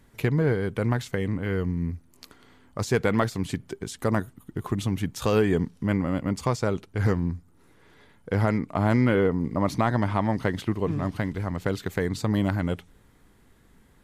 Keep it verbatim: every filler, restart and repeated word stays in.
kæmpe Danmarks-fan, øhm, og ser Danmark som sit, godt nok kun som sit tredje hjem, men, men, men trods alt, øhm, han, og han, øhm, når man snakker med ham omkring slutrunden, mm. omkring det her med falske fans, så mener han, at